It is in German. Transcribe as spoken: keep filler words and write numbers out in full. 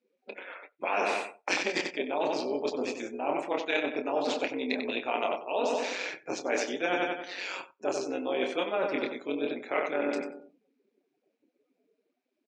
Was? Genau so muss man sich diesen Namen vorstellen und genauso sprechen die Amerikaner auch aus. Das weiß jeder. Das ist eine neue Firma, die wird gegründet in Kirkland.